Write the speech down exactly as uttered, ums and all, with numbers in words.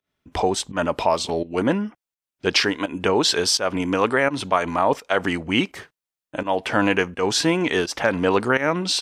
postmenopausal women. The treatment dose is seventy milligrams by mouth every week. An alternative dosing is ten milligrams